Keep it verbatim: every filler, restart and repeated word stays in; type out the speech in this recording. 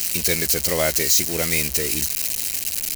internet trovate sicuramente il